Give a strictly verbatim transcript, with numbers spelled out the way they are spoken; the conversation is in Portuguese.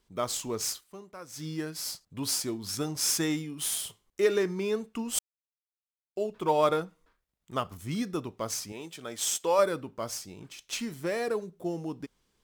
das suas fantasias, dos seus anseios, elementos outrora na vida do paciente, na história do paciente, tiveram como